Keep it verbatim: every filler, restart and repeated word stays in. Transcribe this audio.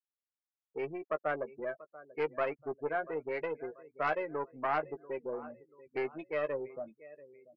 ਇਹੀ ਪਤਾ ਲੱਗਿਆ ਕਿ ਬਾਈ ਗੁੱਜਰਾਂ ਦੇ ਵਿਹੜੇ ਦੇ ਸਾਰੇ ਲੋਕ ਮਾਰ ਦਿੱਤੇ ਗਏ ਨੇ। ਬੇਜੀ ਕਹਿ ਰਹੇ ਸਨ।